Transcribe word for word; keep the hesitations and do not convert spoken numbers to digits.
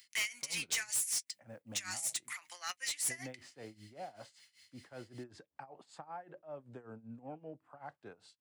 Then did he just, just crumple up, as you said? It may say yes, because it is outside of their normal practice